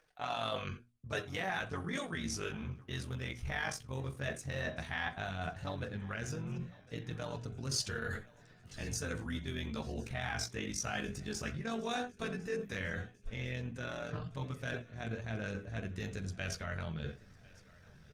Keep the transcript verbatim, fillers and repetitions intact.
Um, but yeah, the real reason is when they cast Boba Fett's head, ha, uh, helmet in resin, it developed a blister. And instead of redoing the whole cast, they decided to just like, you know what, put a dent there. And uh, Boba Fett had a, had a had a dent in his Beskar helmet.